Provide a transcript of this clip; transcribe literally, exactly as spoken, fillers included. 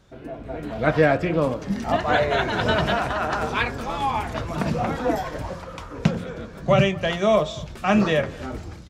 Gracias, chicos. cuarenta y dos, Ander.